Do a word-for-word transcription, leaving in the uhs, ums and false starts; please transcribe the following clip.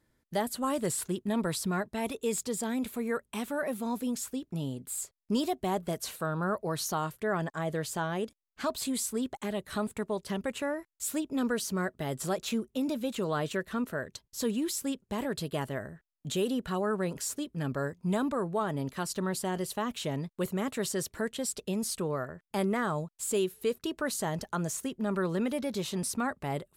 That's why the Sleep Number Smart Bed is designed for your ever-evolving sleep needs. Need a bed that's firmer or softer on either side? Helps you sleep at a comfortable temperature? Sleep Number Smart Beds let you individualize your comfort, so you sleep better together. J D Power ranks Sleep Number number one in customer satisfaction with mattresses purchased in-store. And now, save fifty percent on the Sleep Number Limited Edition Smart Bed